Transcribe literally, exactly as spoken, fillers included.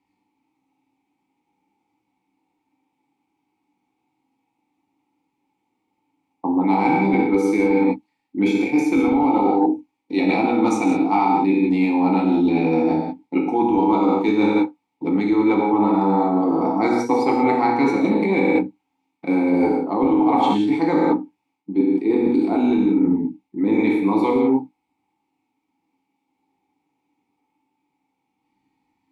طب ما أنا عارف بس يعني مش تحس اللي هو لو يعني أنا المثل الأعلى لابني وأنا ال- القدوة بقى وكده، لما يجي يقول لي يا بابا أنا عايز أستفسر منك عن كذا أيا كان، آه، أقول له معرفش مش دي حاجة بت- إيه بتقلل مني في نظره.